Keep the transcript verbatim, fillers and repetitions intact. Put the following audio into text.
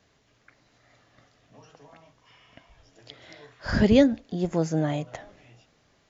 хрен его знает